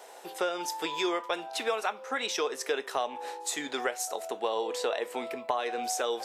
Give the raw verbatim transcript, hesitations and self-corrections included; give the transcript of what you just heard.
firms for Europe, and to be honest, I'm pretty sure it's going to come to the rest of the world so everyone can buy themselves